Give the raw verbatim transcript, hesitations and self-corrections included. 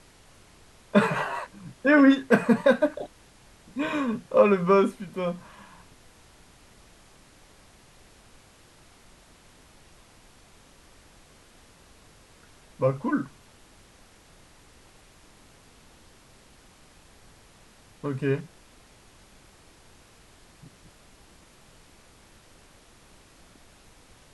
Eh oui! Oh le boss, putain. Bah cool. Ok.